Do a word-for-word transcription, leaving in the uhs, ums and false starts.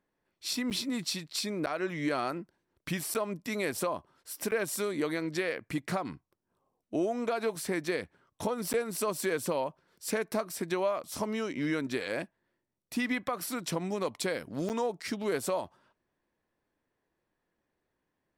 심신이 지친 나를 위한 빗썸띵에서 스트레스 영양제 비캄, 온가족 세제 컨센서스에서 세탁세제와 섬유유연제, 티비박스 전문업체 우노큐브에서